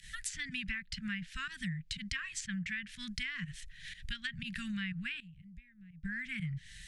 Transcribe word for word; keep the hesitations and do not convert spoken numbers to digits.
not send me back to my father to die some dreadful death, but let me go my way and bear my burden.